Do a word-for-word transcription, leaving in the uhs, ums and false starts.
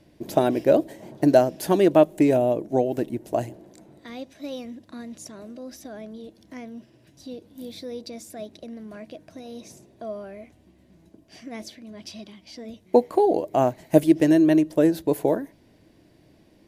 time ago. And uh, tell me about the uh, role that you play. I play in ensemble, so I'm u- I'm u- usually just like in the marketplace, or that's pretty much it, actually. Well, cool. Uh, have you been in many plays before?